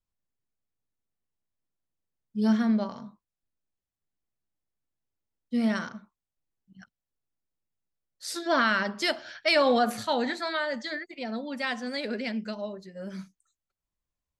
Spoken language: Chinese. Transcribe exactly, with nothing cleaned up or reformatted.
一个汉堡。对呀，是吧？就，哎呦，我操！我就说妈的，就瑞典的物价真的有点高，我觉得。